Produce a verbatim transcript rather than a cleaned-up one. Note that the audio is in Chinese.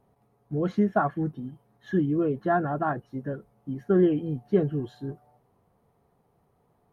摩西·萨夫迪是一位加拿大籍的以色列裔建筑师。